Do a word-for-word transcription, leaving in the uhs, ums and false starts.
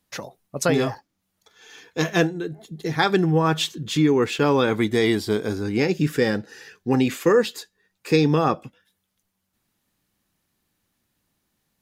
I'll tell you yeah. that. And having watched Gio Urshela every day as a, as a Yankee fan, when he first came up,